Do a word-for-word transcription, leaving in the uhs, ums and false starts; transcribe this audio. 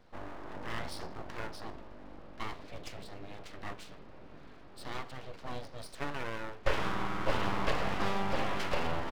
a very simple concept that features in the introduction. So after he plays this turnaround,